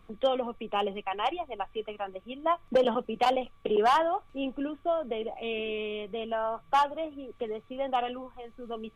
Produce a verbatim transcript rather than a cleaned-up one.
todos los hospitales de Canarias, de las siete grandes islas, de los hospitales privados, incluso de, eh, de los padres que deciden dar a luz en su domicilio